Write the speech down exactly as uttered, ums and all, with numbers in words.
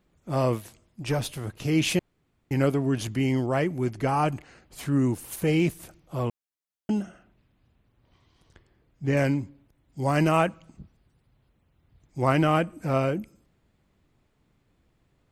of justification, in other words, being right with God through faith alone, then why not, why not uh,